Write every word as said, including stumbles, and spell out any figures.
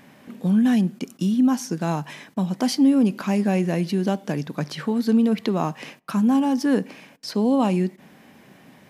オンラインって言いますが、まあ、私のように海外在住だったりとか地方住みの人は必ずそうは言っ